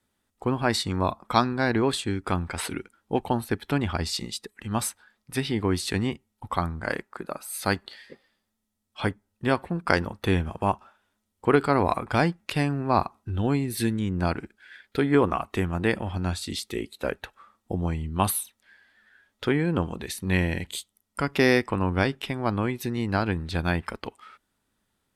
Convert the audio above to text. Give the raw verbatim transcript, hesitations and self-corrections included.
この配信は考えるを習慣化するをコンセプトに配信しております。ぜひご一緒にお考えください。はい。では今回のテーマは、これからは外見はノイズになるというようなテーマでお話ししていきたいと思います。というのもですね、きっかけ、この外見はノイズになるんじゃないかと